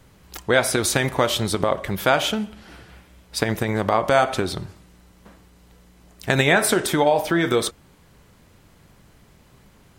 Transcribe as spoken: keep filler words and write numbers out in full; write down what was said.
We ask those same questions about confession, same thing about baptism. And the answer to all three of those